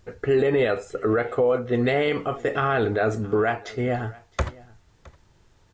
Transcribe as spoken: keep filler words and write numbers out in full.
Plinius records the name of the island as Bratia.